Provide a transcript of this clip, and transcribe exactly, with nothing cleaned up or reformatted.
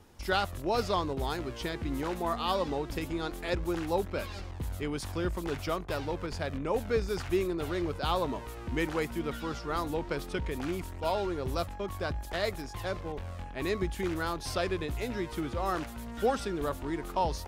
Draft was on the line with champion Yomar Alamo taking on Edwin Lopez. It was clear from the jump that Lopez had no business being in the ring with Alamo. Midway through the first round, Lopez took a knee following a left hook that tagged his temple, and in between rounds cited an injury to his arm, forcing the referee to call